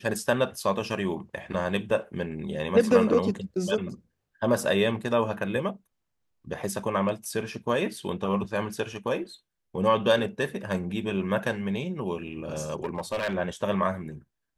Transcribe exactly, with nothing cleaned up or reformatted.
مش هنستنى تسعتاشر يوم، احنا هنبدأ من يعني نبدأ مثلا من انا دلوقتي ممكن بالظبط. كمان خمس ايام كده وهكلمك، بحيث اكون عملت سيرش كويس وانت برضه تعمل سيرش كويس، ونقعد بقى نتفق هنجيب المكن منين وال... والمصانع اللي هنشتغل معاها منين.